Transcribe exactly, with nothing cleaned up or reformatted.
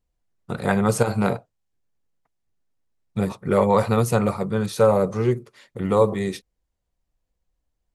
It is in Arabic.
يعني مثلا احنا، ماشي، لو احنا مثلا لو حابين نشتغل على بروجكت اللي هو